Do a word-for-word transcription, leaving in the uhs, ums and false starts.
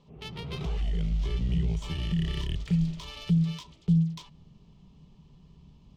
Music.